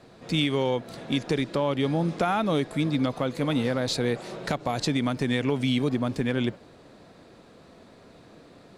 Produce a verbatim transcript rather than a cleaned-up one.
il territorio montano e quindi in una qualche maniera essere capace di mantenerlo vivo, di mantenere le